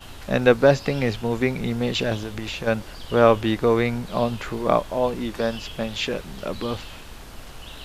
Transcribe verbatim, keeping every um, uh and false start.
And the best thing is moving image exhibition will be going on throughout all events mentioned above.